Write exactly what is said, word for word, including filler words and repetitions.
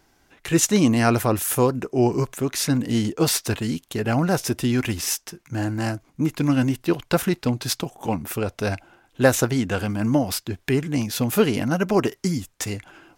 Kristin är i alla fall född och uppvuxen i Österrike där hon läste till jurist, men nittonhundranittioåtta flyttade hon till Stockholm för att läsa vidare med en masterutbildning som förenade både I T